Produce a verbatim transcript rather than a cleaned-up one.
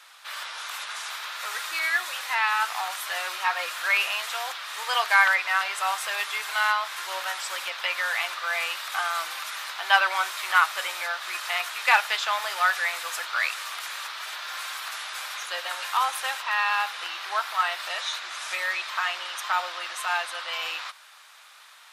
Over here we have also, we have a gray angel. The little guy right now, he's also a juvenile. He will eventually get bigger and gray. Um, another one to not put in your reed tank. If you've got a fish only, larger angels are great. So then we also have the dwarf lionfish. He's very tiny. He's probably the size of a